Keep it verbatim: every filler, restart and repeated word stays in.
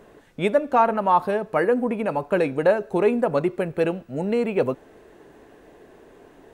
இதன் காரணமாக பழங்குடியின மக்களை விட குறைந்த மதிப்பெண் பெறும் முன்னேறிய